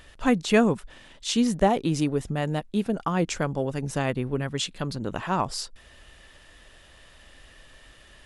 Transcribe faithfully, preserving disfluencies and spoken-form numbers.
By Jove, she's that easy with men that even I tremble with anxiety whenever she comes into the house.